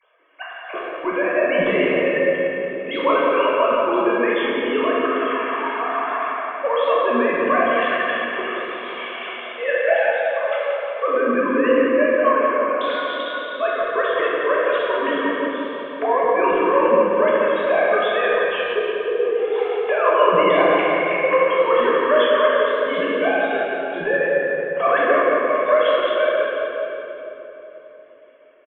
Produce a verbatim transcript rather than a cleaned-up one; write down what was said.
With that heavy day, do you want to fill up on food that makes you feel like or something made fresh? Yeah, fast. Well, then do this at Taco. Like a brisket breakfast burrito or a build-your-own breakfast stacker sandwich. Download the app or enjoy your fresh breakfast even faster today. Taco, a fresh perspective.